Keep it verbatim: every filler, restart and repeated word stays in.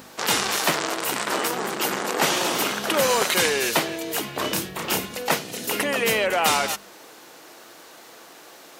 Total. Clear out.